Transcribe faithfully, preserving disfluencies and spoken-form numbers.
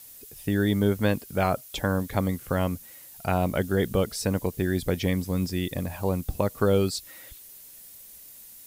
theory movement, that term coming from um, a great book, Cynical Theories by James Lindsay and Helen Pluckrose.